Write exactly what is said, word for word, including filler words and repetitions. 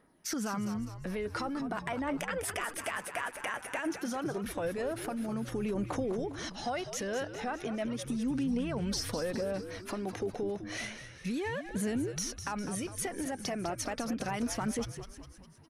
Zusammen. Willkommen bei einer ganz, ganz, ganz, ganz, ganz, ganz besonderen Folge von Monopoly und Co. Heute hört ihr nämlich die Jubiläumsfolge von Mopoko. Wir sind am siebzehnten September zweitausenddreiundzwanzig